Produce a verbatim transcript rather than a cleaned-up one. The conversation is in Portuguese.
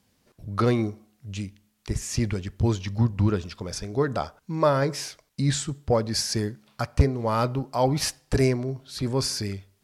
o ganho de tecido adiposo, de gordura, a gente começa a engordar. Mas isso pode ser atenuado ao extremo se você